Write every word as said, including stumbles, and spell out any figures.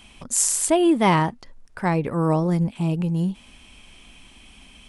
"Say that," cried Earl in agony.